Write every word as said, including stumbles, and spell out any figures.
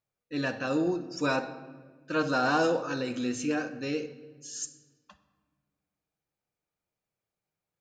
El ataúd fue trasladado a la iglesia de St.